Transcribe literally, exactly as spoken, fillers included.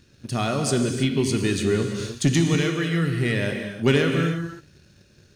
Gentiles and the peoples of Israel to do whatever your hand, whatever